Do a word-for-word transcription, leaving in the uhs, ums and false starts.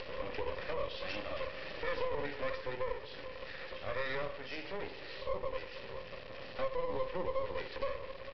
Well, hello, Sam. Uh, here's Overleaf next three days. I hear you're up for G three. Overleaf. I'll go to approve of Overleaf today.